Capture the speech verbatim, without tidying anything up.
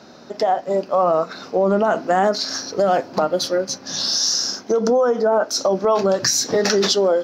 that in uh well they're not bad, they're like modest friends. The boy got a Rolex in his drawer.